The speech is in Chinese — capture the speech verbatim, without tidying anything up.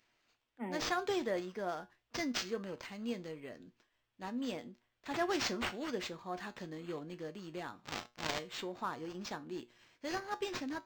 那相对的一个正直又没有贪念的人，难免他在为神服务的时候，他可能有那个力量来说话，有影响力。可是当他变成他